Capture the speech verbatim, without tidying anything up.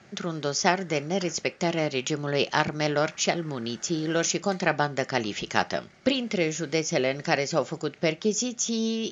într-un dosar de nerespectare a regimului armelor și al munițiilor și contrabandă calificată. Printre județele în care s-au făcut percheziții